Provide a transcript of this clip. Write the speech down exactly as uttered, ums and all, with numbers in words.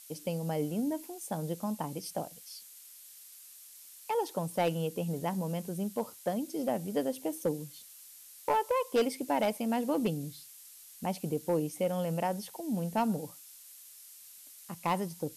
Eles têm uma linda função de contar histórias. Elas conseguem eternizar momentos importantes da vida das pessoas, ou até aqueles que parecem mais bobinhos, mas que depois serão lembrados com muito amor. A casa de Totó